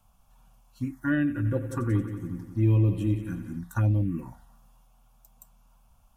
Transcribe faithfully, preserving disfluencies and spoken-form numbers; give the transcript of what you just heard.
He earned a doctorate in theology and in canon law.